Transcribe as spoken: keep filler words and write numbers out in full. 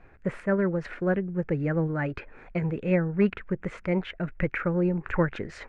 The cellar was flooded with a yellow light, and the air reeked with the stench of petroleum torches.